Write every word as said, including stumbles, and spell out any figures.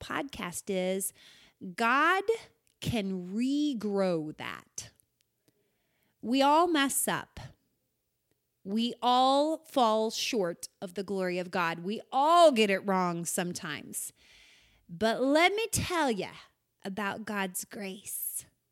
podcast is God can regrow that. We all mess up. We all fall short of the glory of God. We all get it wrong sometimes. But let me tell you about God's grace.